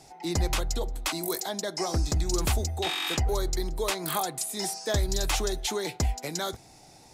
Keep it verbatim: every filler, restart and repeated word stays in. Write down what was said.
Inepa top, iwe underground, ndiwe mfuko. The boy been going hard since time ya chwe chwe. And now